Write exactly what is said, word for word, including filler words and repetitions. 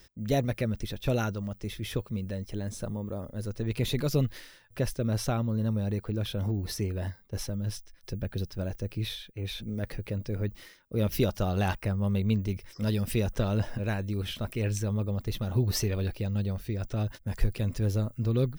gyermekemet is, a családomat is, és sok mindent jelent számomra ez a tevékenység. Azon kezdtem el számolni nem olyan rég, hogy lassan húsz éve teszem ezt, többek között veletek is, és meghökkentő, hogy olyan fiatal lelkem van, még mindig nagyon fiatal rádiósnak érzem magamat, és már húsz éve vagyok ilyen nagyon fiatal, meghökkentő ez a dolog.